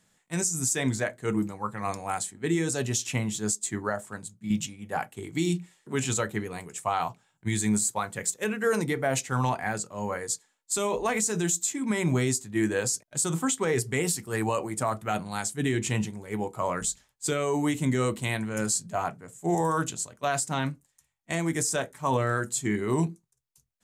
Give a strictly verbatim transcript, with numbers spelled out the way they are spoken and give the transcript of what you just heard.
And this is the same exact code we've been working on in the last few videos. I just changed this to reference b g dot k v, which is our K V language file. I'm using the Sublime Text Editor and the Git Bash terminal as always. So like I said, there's two main ways to do this. So the first way is basically what we talked about in the last video, changing label colors. So we can go canvas.before, just like last time, and we can set color to